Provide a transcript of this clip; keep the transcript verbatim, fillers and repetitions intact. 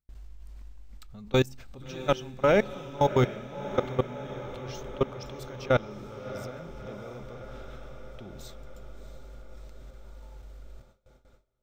То есть подключить нашему проекту новый, который мы только что скачали, Zen Developer Tools.